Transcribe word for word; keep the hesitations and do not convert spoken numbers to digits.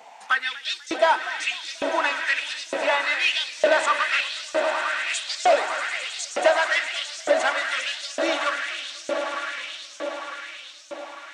España auténtica, sin ninguna inteligencia enemiga de la sociedad. Pensamientos